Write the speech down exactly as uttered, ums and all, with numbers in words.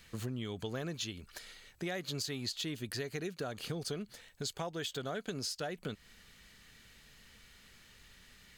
of renewable energy. The agency's chief executive, Doug Hilton, has published an open statement